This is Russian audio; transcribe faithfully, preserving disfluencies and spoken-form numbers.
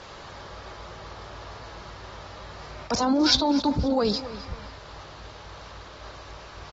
Потому что он тупой.